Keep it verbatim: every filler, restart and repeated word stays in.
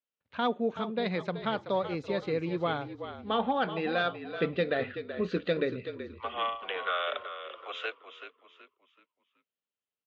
ท้าวครูคำได้ให้สัมภาษณ์ต่อเอเชียเสรีว่ามาฮอดนี่ล่ะเป็นจังได๋รู้สึกจังได๋นี่มาฮอดนี่ก็รู้สึกรู้สึกรู้สึกรู้สึก